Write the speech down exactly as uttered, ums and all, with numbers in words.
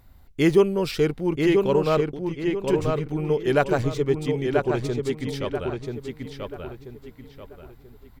এজন্য শেরপুরকে করোনার ঝুঁকিপূর্ণ এলাকা হিসেবে চিহ্নিত করেছেন চিকিৎসকরা।